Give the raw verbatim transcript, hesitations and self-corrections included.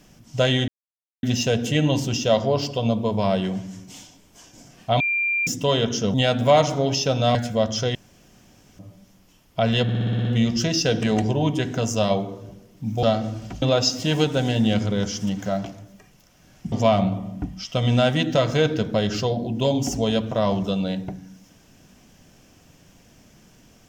даю дзесяціну з усяго, што набываю. А мы, стоячы, не адважваўся наць вачэй, але, б'ючы сябе ў грудзі, казаў: Боже, міласцівы да мяне грэшніка. Вам, што менавіта гэты пайшоў у дом свой апраўданы,